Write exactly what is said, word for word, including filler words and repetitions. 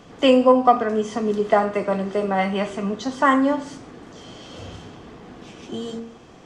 Tengo un compromiso militante con el tema desde hace muchos años y